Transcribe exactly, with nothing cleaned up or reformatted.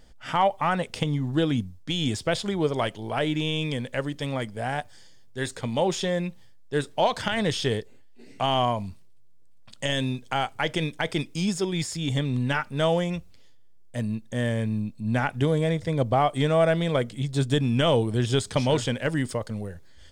how on it can you really be, especially with like lighting and everything like that? There's commotion, there's all kind of shit. Um, and uh, I can I can easily see him not knowing and and not doing anything about, you know what I mean? Like he just didn't know. There's just commotion sure. every fucking where.